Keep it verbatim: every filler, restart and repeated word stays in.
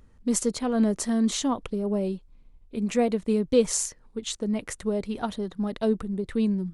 Mister Challoner turned sharply away, in dread of the abyss which the next word he uttered might open between them.